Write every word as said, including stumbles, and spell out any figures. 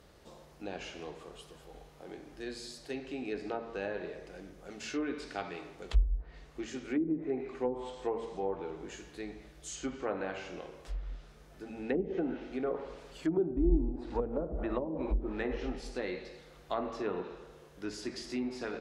national, first of all. I mean, this thinking is not there yet. I'm, I'm sure it's coming, but we should really think cross, cross-border. We should think supranational. The nation, you know, human beings were not belonging to nation state until the sixteenth,